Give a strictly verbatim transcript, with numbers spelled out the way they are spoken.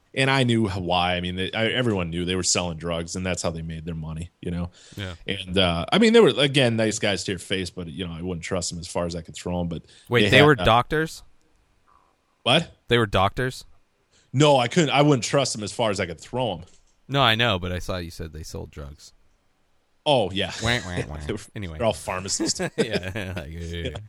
And I knew why. I mean, they, I, everyone knew they were selling drugs, and that's how they made their money, you know? Yeah. And, uh, I mean, they were, again, nice guys to your face, but, you know, I wouldn't trust them as far as I could throw them. But Wait, they, they had, were doctors? Uh, what? They were doctors? No, I couldn't. I wouldn't trust them as far as I could throw them. No, I know, but I saw you said they sold drugs. Oh, yeah. Wah, wah, wah. Anyway. They're all pharmacists. yeah. Like, yeah.